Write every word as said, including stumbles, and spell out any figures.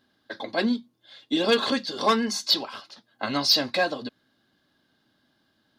La compagnie, il recrute Ron Stewart, un ancien cadre de